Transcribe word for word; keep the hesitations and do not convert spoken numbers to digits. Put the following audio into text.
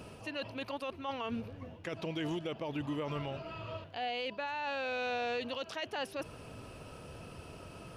C'est notre mécontentement. Hein. Qu'attendez-vous de la part du gouvernement ? Eh ben, euh, une retraite à soixante